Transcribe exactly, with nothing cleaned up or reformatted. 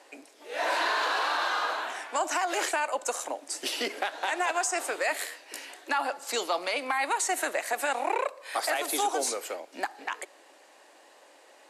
Want hij ligt daar op de grond. Ja. En hij was even weg. Nou, viel wel mee, maar hij was even weg. Even... Maar vijftien seconden of zo? Nou, nou